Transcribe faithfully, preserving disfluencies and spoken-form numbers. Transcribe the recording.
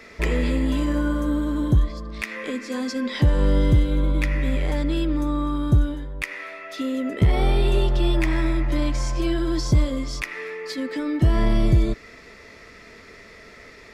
Being used, it doesn't hurt me anymore. Keep making up excuses to come back.